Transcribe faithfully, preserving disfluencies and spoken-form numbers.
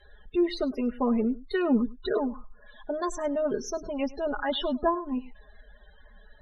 Do something for him, do, do. Unless I know that something is done, I shall die.